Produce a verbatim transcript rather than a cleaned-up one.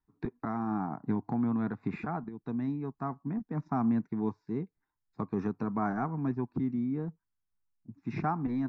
Ah, eu, como eu não era fechado, eu também eu tava com o mesmo pensamento que você, só que eu já trabalhava, mas eu queria um fichamento,